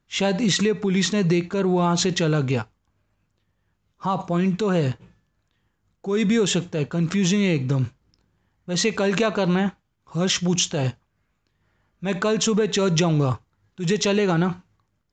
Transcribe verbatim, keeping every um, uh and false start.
शायद इसलिए पुलिस ने देखकर वहाँ से चला गया। हाँ, पॉइंट तो है, कोई भी हो सकता है, कंफ्यूजिंग है एकदम। वैसे कल क्या करना है? हर्ष पूछता है। मैं कल सुबह चर्च जाऊँगा, तुझे चलेगा ना?